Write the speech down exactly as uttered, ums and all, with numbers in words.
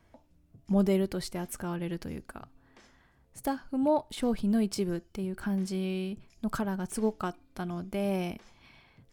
モデルとして扱われるというか、スタッフも商品の一部っていう感じのカラーがすごかったので、